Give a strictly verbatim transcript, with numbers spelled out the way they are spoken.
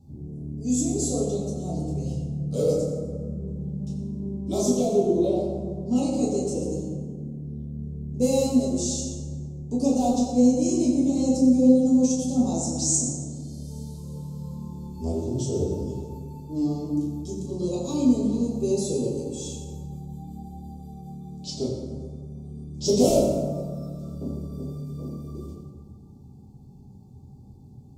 Yüzüğü soracaktın Halit Bey. Evet. Nasıl geldi buraya? Marika getirdi. Beğenmemiş. Bu kadarcık bir hediyeyle Gül Hayat'ın gönlünü hoş tutamazmışsın. Marika mı söyledi mi? Hmm, git bunları aynen Halit Bey'e söyle demiş. Çıkın. Çıkın!